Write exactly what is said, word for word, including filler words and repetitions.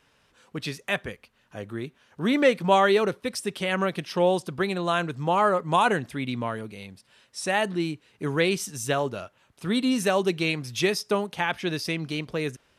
which is epic. I agree. Remake Mario to fix the camera and controls to bring it in line with Mar- modern three D Mario games. Sadly, erase Zelda. three D Zelda games just don't capture the same gameplay as